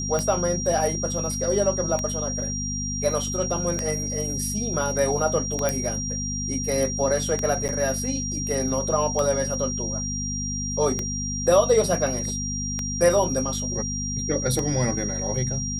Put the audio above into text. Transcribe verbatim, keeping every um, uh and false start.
supuestamente hay personas que, oye, lo que la persona cree, que nosotros estamos en, en- encima de una tortuga gigante y que por eso es que la Tierra es así y que nosotros vamos a poder ver esa tortuga. Oye, ¿de dónde ellos sacan eso? ¿De dónde más o menos? Eso, eso como que no tiene lógica.